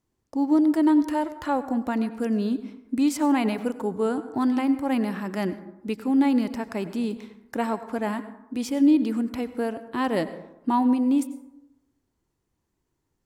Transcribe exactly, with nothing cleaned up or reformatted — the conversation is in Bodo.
गुबुन गोनांथार थाव कम्पानिफोरनि बिसावरायनायफोरखौबो अनलाइन फरायनो हागोन, बेखौ नायनो थाखाय दि ग्राहकफोरा बिसोरनि दिहुनथायफोर आरो मावमिननि